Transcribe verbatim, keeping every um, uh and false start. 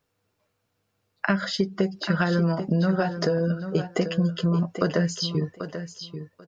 Architecturalement novateur et techniquement audacieux.